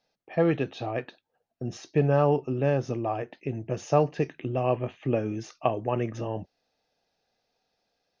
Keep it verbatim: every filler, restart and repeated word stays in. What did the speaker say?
Peridotite and spinel lherzolite in basaltic lava flows are one example.